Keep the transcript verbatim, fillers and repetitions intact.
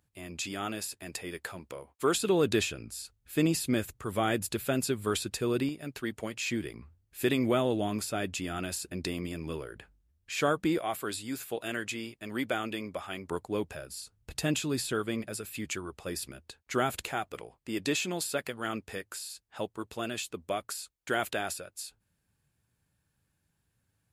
and Giannis Antetokounmpo. Versatile additions. Finney-Smith provides defensive versatility and three-point shooting, fitting well alongside Giannis and Damian Lillard. Sharpie offers youthful energy and rebounding behind Brook Lopez, potentially serving as a future replacement. Draft capital. The additional second-round picks help replenish the Bucks' draft assets,